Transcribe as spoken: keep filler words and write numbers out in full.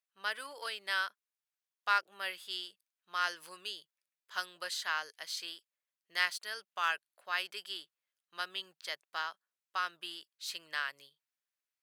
ꯃꯔꯨꯑꯣꯏꯅ ꯄꯥꯛꯃꯔꯍꯤ ꯃꯥꯜꯚꯨꯃꯤ ꯐꯪꯕ ꯁꯥꯜ ꯑꯁꯤ ꯅꯦꯁꯅꯦꯜ ꯄꯥꯔꯛ ꯈ꯭ꯋꯥꯏꯗꯒꯤ ꯃꯃꯤꯡ ꯆꯠꯄ ꯄꯥꯝꯕꯤ ꯁꯤꯡꯅꯥꯅꯤ꯫